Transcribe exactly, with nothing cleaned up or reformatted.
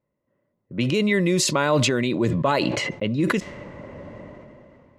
Begin your new smile journey with Byte, and you could